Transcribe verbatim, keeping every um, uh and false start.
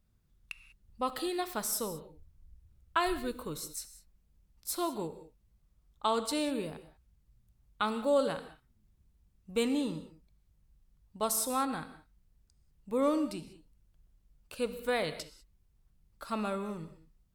Burkina Faso, Ivory Coast, Togo, Algeria, Angola, Benin, Botswana, Burundi, Cape Verde, Cameroon.